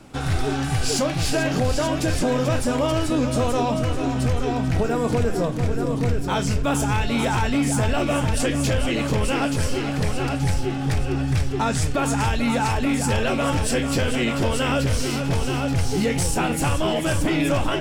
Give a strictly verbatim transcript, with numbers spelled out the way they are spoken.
شکر خدا که تربت من بود تو را خودم خودتا از بس علی علی زلبم چکه می کند از بس علی علی زلبم چکه می کند یک سر تمام پیراهن